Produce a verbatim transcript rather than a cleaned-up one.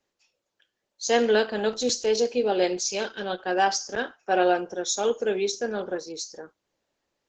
Sembla que no existeix equivalència en el cadastre per a l'entresòl previst en el registre.